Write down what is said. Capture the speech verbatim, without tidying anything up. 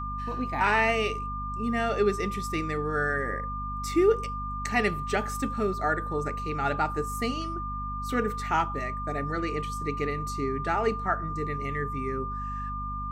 What we got? I, you know, it was interesting. There were two kind of juxtaposed articles that came out about the same sort of topic that I'm really interested to get into. Dolly Parton did an interview